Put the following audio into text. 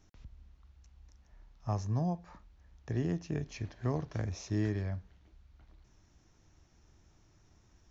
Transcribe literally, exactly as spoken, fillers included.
озноб третья четвертая серия